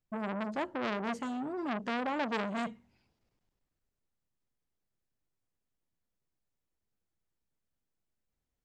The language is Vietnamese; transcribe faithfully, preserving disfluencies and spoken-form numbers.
Ờ, chắc là buổi sáng mình tới đó là vừa ha.